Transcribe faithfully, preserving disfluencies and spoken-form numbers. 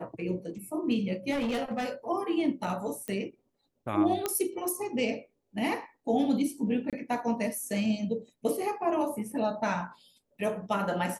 terapeuta de família, que aí ela vai orientar você tá. como se proceder, né? Como descobrir o que está acontecendo. Você reparou assim, se ela está preocupada mais